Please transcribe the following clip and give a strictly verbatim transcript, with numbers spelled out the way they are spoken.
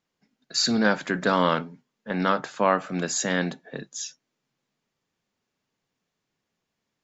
Soon after dawn, and not far from the sand-pits.